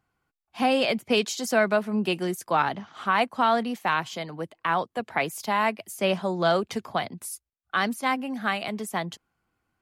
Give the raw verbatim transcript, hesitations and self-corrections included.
Hey, it's Paige DeSorbo from Giggly Squad. High quality fashion without the price tag. Say hello to Quince. I'm snagging high-end essentials